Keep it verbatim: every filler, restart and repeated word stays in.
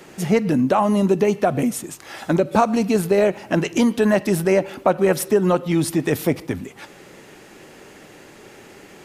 It's hidden down in the databases. And the public is there, and the internet is there, but we have still not used it effectively.